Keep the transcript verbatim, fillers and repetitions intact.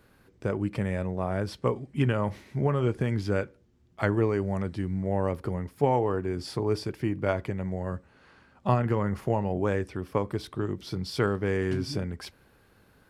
that we can analyze. But, you know, one of the things that I really want to do more of going forward is solicit feedback in a more ongoing formal way through focus groups and surveys mm-hmm. and